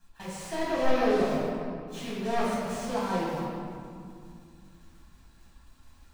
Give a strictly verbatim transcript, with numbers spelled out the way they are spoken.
I said earlier, she was a sly one.